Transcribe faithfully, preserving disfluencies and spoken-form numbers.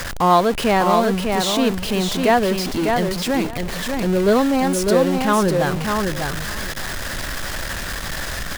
All the cattle, all the, cattle the sheep and came the sheep together came to together eat and to drink, and, to drink. and the little man and the stood little and counted them. And counted them.